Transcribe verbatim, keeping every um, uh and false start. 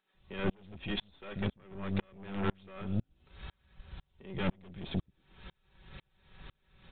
You know, just a few seconds, maybe like a minute or so. You got a good piece of